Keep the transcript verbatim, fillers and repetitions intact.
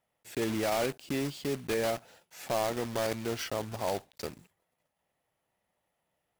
Filialkirche der Pfarrgemeinde Schamhaupten.